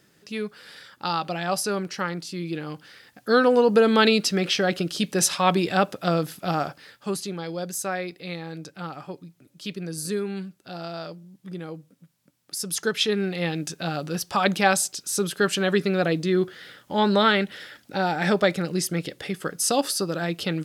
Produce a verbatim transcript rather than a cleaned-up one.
you. Uh, but I also am trying to, you know, earn a little bit of money to make sure I can keep this hobby up of uh, hosting my website and uh, ho- keeping the Zoom, uh, you know, subscription and uh, this podcast subscription, everything that I do online. Uh, I hope I can at least make it pay for itself so that I can